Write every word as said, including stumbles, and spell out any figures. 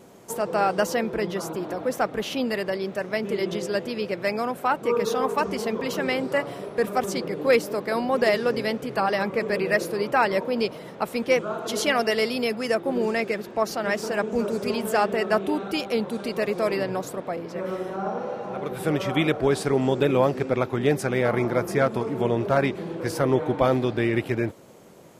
È stata da sempre gestita, questo a prescindere dagli interventi legislativi che vengono fatti e che sono fatti semplicemente per far sì che questo, che è un modello, diventi tale anche per il resto d'Italia, quindi affinché ci siano delle linee guida comune che possano essere appunto utilizzate da tutti e in tutti i territori del nostro Paese. La protezione civile può essere un modello anche per l'accoglienza, lei ha ringraziato i volontari che stanno occupando dei richiedenti.